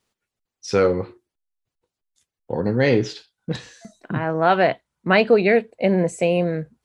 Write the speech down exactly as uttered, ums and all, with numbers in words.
So born and raised. I love it. Michael, you're in the same